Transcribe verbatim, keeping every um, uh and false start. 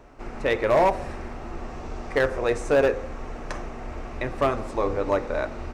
Take it off, carefully set it in front of the flow hood like that.